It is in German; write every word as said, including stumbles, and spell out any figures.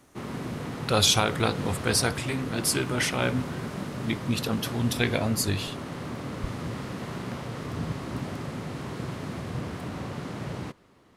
Dass Schallplatten oft besser klingen als Silberscheiben, liegt nicht am Tonträger an sich.